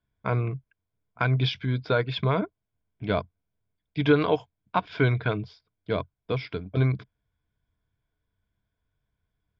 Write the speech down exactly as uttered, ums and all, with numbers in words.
an, angespült, sag ich mal, Ja, die du dann auch abfüllen kannst. ja, das stimmt. Und im